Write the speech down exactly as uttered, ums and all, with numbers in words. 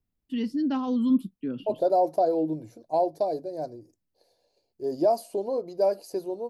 süresini daha uzun tut diyorsun. Total altı ay olduğunu düşün. altı ayda yani e, yaz sonu bir dahaki sezonu